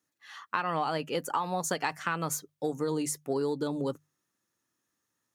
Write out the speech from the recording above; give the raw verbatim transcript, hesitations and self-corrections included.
I don't know, like, it's almost like I kind of overly spoiled them with